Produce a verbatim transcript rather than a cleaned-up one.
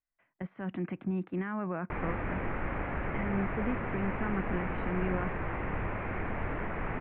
a certain technique in our work process. And for this spring summer collection we were